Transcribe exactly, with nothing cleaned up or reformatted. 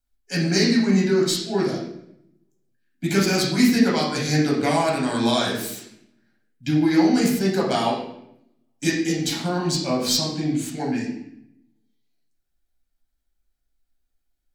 And maybe we need to explore that. Because as we think about the hand of God in our life, do we only think about it in terms of something for me?